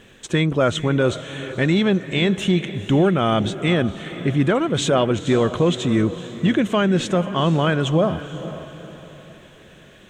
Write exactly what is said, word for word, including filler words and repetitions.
stained glass windows, and even antique doorknobs in. If you don't have a salvage dealer close to you, you can find this stuff online as well.